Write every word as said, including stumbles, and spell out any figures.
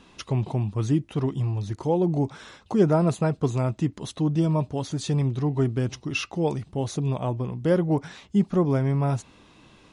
kompozitoru i muzikologu, koji je danas najpoznatiji po studijama posvećenim drugoj bečkoj školi, posebno Albanu Bergu i problemima